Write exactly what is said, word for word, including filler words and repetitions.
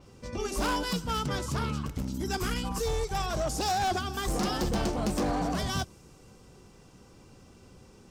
Who is always by my side? He's the mighty God who serves by my side. I have